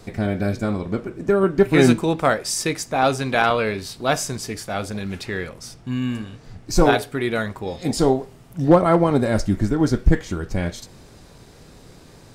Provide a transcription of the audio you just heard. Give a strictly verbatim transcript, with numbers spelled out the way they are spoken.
it kind of dies down a little bit. But there are different... Here's the cool part. six thousand dollars, less than six thousand dollars in materials. Mm. So that's pretty darn cool. And so what I wanted to ask you, because there was a picture attached